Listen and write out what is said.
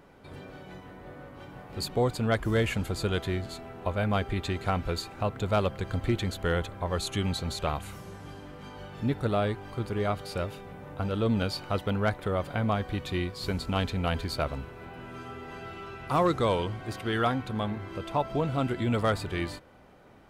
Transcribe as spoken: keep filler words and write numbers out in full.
The sports and recreation facilities of M I P T campus help develop the competing spirit of our students and staff. Nikolai Kudryavtsev, an alumnus, has been rector of M I P T since nineteen ninety-seven. Our goal is to be ranked among the top one hundred universities